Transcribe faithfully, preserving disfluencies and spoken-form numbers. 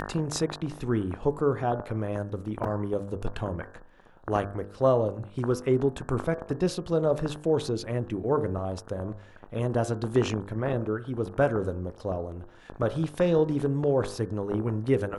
eighteen sixty-three, Hooker had command of the Army of the Potomac. Like McClellan, he was able to perfect the discipline of his forces and to organize them, and as a division commander he was better than McClellan, but he failed even more signally when given